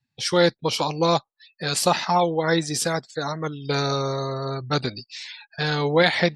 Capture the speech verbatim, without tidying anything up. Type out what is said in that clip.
شوية ما شاء الله آآ صحة وعايز يساعد في عمل آه، بدني. آآ واحد